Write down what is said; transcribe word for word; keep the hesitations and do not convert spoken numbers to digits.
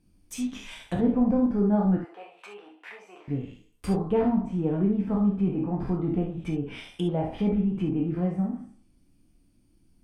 répondant aux normes de qualité les plus élevées. Pour garantir l'uniformité des contrôles de qualité et la fiabilité des livraisons,